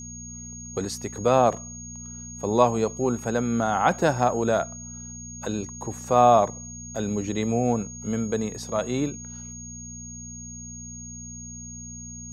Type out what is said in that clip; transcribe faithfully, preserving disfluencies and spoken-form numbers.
والاستكبار. فالله يقول: فلما عتى هؤلاء الكفار المجرمون من بني إسرائيل